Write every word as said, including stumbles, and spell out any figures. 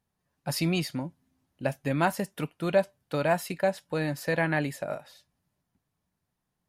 Asimismo, las demás estructuras torácicas pueden ser analizadas.